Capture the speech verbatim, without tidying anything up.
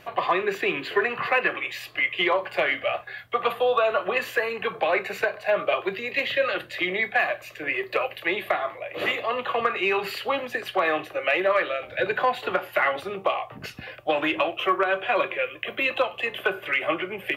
behind the scenes for an incredibly spooky October. But before then, we're saying goodbye to September with the addition of two new pets to the Adopt Me family. The uncommon eel swims its way onto the main island at the cost of a thousand bucks, while the ultra rare pelican could be adopted for three hundred fifty